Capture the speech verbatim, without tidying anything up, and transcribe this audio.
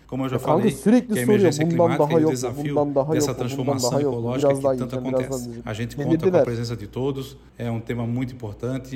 Como eu já falei, que a emergência climática e o desafio dessa transformação ecológica que tanto acontece. A gente conta com a presença de todos, é um tema muito importante.